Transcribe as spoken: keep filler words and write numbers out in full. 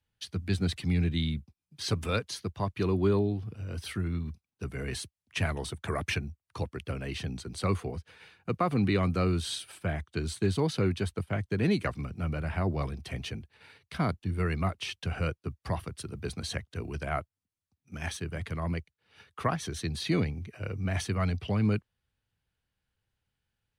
The business community subverts the popular will uh, through the various channels of corruption, corporate donations, and so forth. Above and beyond those factors, there's also just the fact that any government, no matter how well-intentioned, can't do very much to hurt the profits of the business sector without massive economic crisis ensuing, uh, massive unemployment,